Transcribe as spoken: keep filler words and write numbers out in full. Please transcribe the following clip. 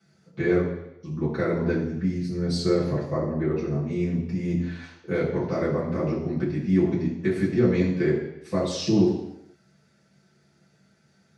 per sbloccare modelli di business, far fare nuovi ragionamenti, eh, portare vantaggio competitivo, quindi effettivamente far solo